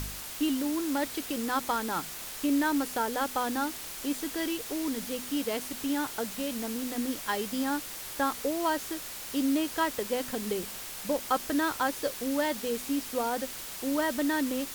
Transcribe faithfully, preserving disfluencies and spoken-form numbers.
कि लून मर्च किन्ना पाना किन्ना मसाला पाना इस करी हून जेह्की रैस्पियां अग्गे नमीं नमीं आई दियां तां ओह् अस इन्ने घट्ट गै खंदे बो अपना अस उ'ऐ देसी सुआद उ'ऐ बनाने